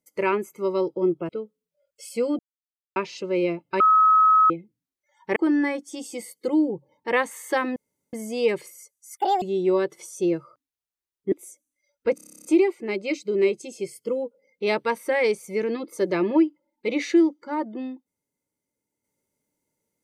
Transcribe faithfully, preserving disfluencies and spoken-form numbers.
Странствовал он по ту, всюду спрашивая о е. Рад он найти сестру, раз сам Зевс скрыл ее от всех. Потеряв надежду найти сестру и опасаясь вернуться домой, решил Кадм